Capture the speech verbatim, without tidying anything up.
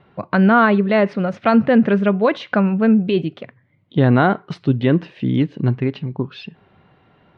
Она является у нас фронтенд-разработчиком в Embedded. И она студент ФИИТ на третьем курсе.